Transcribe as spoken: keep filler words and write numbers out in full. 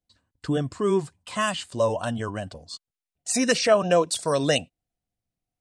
to improve cash flow on your rentals. See the show notes for a link